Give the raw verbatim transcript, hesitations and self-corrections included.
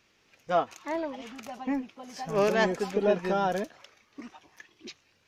जा और तुला कार